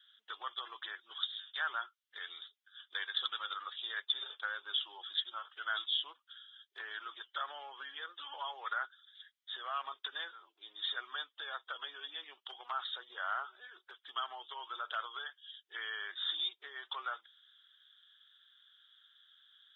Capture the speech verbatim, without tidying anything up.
de acuerdo a lo que nos señala el, la Dirección de Meteorología de Chile a través de su Oficina Regional Sur, eh, lo que estamos viviendo ahora se va a mantener inicialmente hasta mediodía y un poco más allá, eh, estimamos dos de la tarde, eh, sí, eh, con la